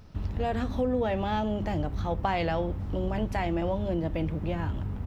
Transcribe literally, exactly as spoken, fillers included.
แล้วถ้าเขารวยมากมึงแต่งกับเขาไปแล้วมึงมั่นใจไหมว่าเงินจะเป็นทุกอย่าง